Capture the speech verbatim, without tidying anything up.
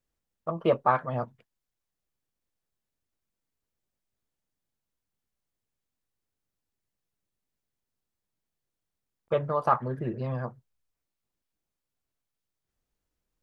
ต้องเสียบปลั๊กไหมครับเป็นโทรศัพท์มือถือใช่ไหมครับ